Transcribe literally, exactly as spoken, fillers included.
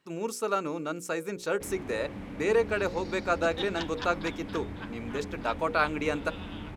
ಮೂರ್ ಸಲನೂ ನನ್ ಸೈಜಿನ್ ಶರ್ಟ್ ಸಿಗ್ದೆ ಬೇರೆ ಕಡೆ ಹೋಗ್ಬೇಕಾದಾಗ್ಲೇ ನಂಗ್ ಗೊತ್ತಾಗ್ಬೇಕಿತ್ತು ನಿಮ್ದೆಷ್ಟ್ ಡಕೋಟಾ ಅಂಗ್ಡಿ ಅಂತ.